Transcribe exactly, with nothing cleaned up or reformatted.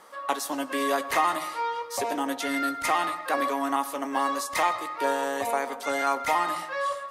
I just wanna be iconic, sipping on a gin and tonic. Got me going off when I'm on this topic, yeah. If I ever play, I want it.